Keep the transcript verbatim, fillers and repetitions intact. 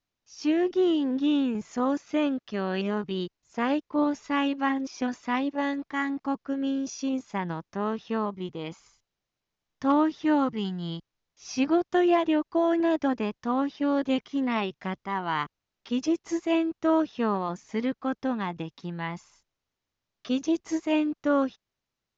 衆議院議員総選挙及び最高裁判所裁判官国民審査の投票日です。投票日に仕事や旅行などで投票できない方は、期日前投票をすることができます。期日前投票